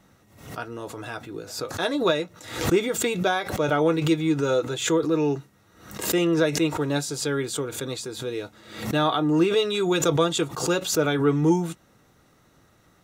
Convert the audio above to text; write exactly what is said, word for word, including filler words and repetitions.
I don't know if I'm happy with. So anyway, leave your feedback, but I wanted to give you the, the short little things I think were necessary to sort of finish this video. Now, I'm leaving you with a bunch of clips that I removed